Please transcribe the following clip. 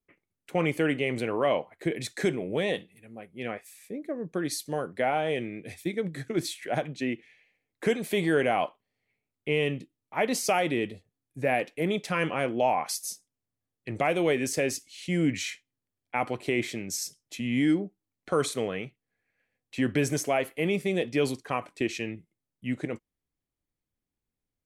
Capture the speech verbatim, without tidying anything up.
twenty, thirty games in a row. I could, I just couldn't win. And I'm like, you know, I think I'm a pretty smart guy and I think I'm good with strategy. Couldn't figure it out. And I decided that anytime I lost, and by the way, this has huge applications to you personally, to your business life, anything that deals with competition, you can apply.